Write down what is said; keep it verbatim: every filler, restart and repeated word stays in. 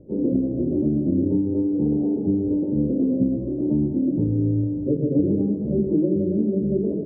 They said, oh,